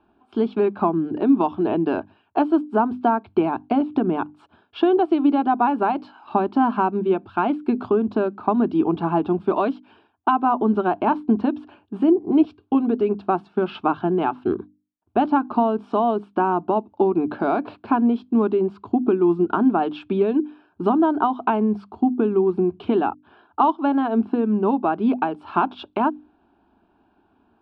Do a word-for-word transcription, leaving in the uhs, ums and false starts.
Herzlich willkommen im Wochenende. Es ist Samstag, der elfte März. Schön, dass ihr wieder dabei seid. Heute haben wir preisgekrönte Comedy-Unterhaltung für euch, aber unsere ersten Tipps sind nicht unbedingt was für schwache Nerven. Better Call Saul-Star Bob Odenkirk kann nicht nur den skrupellosen Anwalt spielen, sondern auch einen skrupellosen Killer. Auch wenn er im Film Nobody als Hutch erst